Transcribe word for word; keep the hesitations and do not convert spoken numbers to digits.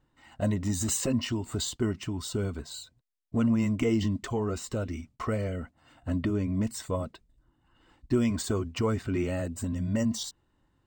and it is essential for spiritual service. When we engage in Torah study, prayer, and doing mitzvot, doing so joyfully adds an immense